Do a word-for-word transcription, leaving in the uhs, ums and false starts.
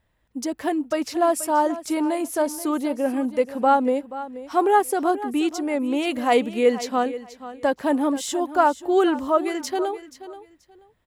जखन पछिला साल चेन्नईसँ सूर्यग्रहण देखबामे हमरा सभक बीचमे मेघ आबि गेल छल तखन हम शोकाकुल भऽ गेल छलहुँ।